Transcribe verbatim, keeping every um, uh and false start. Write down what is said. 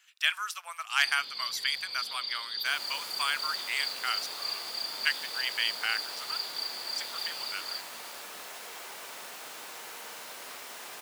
Denver's the one that I have the most faith in. That's why I'm going with that. Both Feinberg and Castro pick the Green Bay Packers. I'm not super feeling that right